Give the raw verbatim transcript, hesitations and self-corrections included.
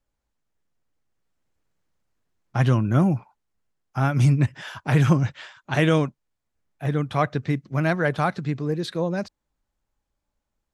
I don't know. I mean, I don't, I don't, I don't talk to people. Whenever I talk to people, they just go, oh, that's